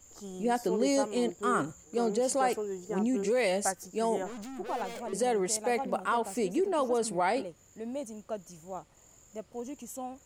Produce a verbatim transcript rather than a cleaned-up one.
You have to live in honor. You know, just like when you dress, you know, is that a respectable outfit? You know what's right. Le made in Côte d'Ivoire. Des produits qui sont